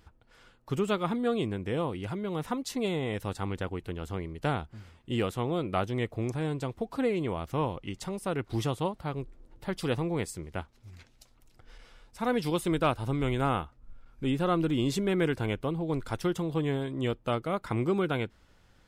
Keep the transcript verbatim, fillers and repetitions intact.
구조자가 한 명이 있는데요. 이 한 명은 삼 층에서 잠을 자고 있던 여성입니다. 음. 이 여성은 나중에 공사 현장 포크레인이 와서 이 창살을 부셔서 탈, 탈출에 성공했습니다. 음. 사람이 죽었습니다. 다섯 명이나. 근데 이 사람들이 인신매매를 당했던 혹은 가출 청소년이었다가 감금을 당했